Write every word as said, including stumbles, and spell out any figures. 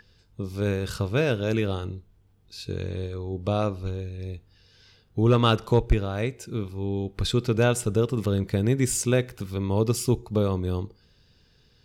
וחבר, אלירן, שהוא בא והוא למד קופירייט, והוא פשוט יודע לסדר את הדברים, כי אני דיסלקט ומאוד עסוק ביום יום.